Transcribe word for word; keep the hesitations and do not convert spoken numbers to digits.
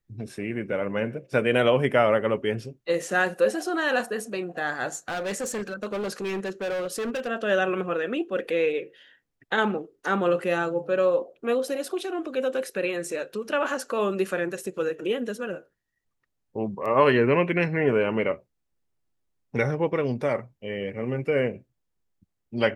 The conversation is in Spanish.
Sí, literalmente. O sea, tiene lógica ahora que lo pienso. Exacto, esa es una de las desventajas. A veces el trato con los clientes, pero siempre trato de dar lo mejor de mí porque amo, amo lo que hago, pero me gustaría escuchar un poquito tu experiencia. Tú trabajas con diferentes tipos de clientes, ¿verdad? Uh, Oye, tú no tienes ni idea. Mira, gracias por preguntar. Eh, realmente. La